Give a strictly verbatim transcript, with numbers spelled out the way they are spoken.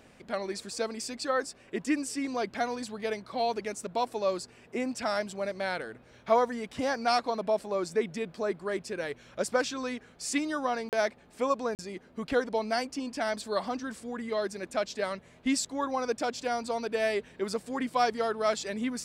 Penalties for seventy-six yards. It didn't seem like penalties were getting called against the Buffaloes in times when it mattered. However, you can't knock on the Buffaloes. They did play great today, especially senior running back Phillip Lindsay, who carried the ball nineteen times for one hundred forty yards and a touchdown. He scored one of the touchdowns on the day. It was a forty-five yard rush, and he was